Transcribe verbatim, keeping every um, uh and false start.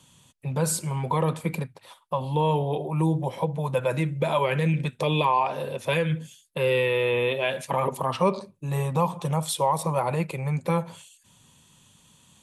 بس من مجرد فكرة الله وقلوب وحب ودباديب بقى وعينين بتطلع آه، فاهم، آه، فر- فراشات لضغط نفسي وعصبي عليك ان انت